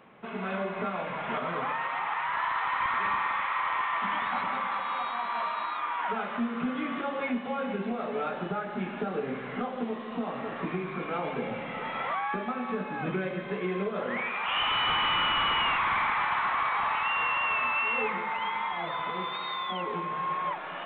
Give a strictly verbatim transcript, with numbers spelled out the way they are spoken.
To my old self. Right, can, can you tell these boys as well, right, because I keep telling them, not so much Tom, because he's from round here, but Manchester's the greatest city in the world. Oh, oh, oh, oh.